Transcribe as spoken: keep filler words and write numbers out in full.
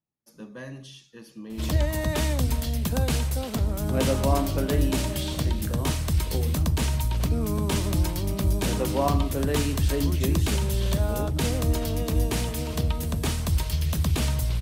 The bench is made where the one believes in God, or not. Where the one believes in Jesus, or not.